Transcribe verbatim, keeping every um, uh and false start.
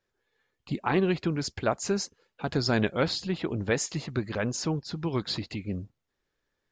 Die Einrichtung des Platzes hatte seine östliche und westliche Begrenzung zu berücksichtigen.